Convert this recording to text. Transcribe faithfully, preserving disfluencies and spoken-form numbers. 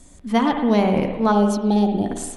That way lies madness.